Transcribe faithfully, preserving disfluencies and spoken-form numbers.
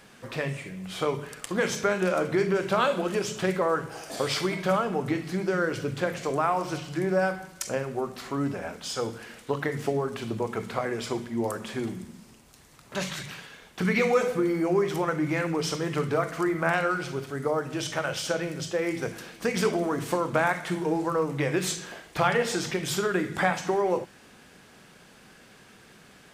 attention. So we're going to spend a good bit of time. We'll just take our, our sweet time. We'll get through there as the text allows us to do that and work through that. So looking forward to the book of Titus. Hope you are too. To begin with, we always want to begin with some introductory matters with regard to just kind of setting the stage, the things that we'll refer back to over and over again. It's, Titus is considered a pastoral